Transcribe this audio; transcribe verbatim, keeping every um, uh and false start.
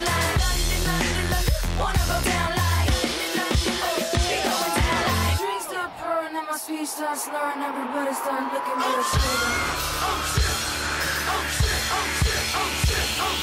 Wanna go down like, be going down like. Drinks start pouring and my speech starts slurring. Everybody start looking at the shit. Oh shit, oh shit, oh shit, oh shit, oh